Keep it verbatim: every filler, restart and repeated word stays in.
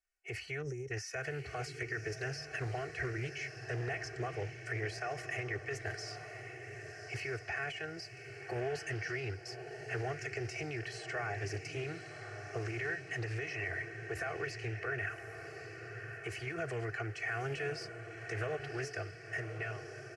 If you lead a seven plus figure business and want to reach the next level for yourself and your business, if you have passions, goals, and dreams and want to continue to strive as a team, a leader, and a visionary without risking burnout, if you have overcome challenges, developed wisdom, and know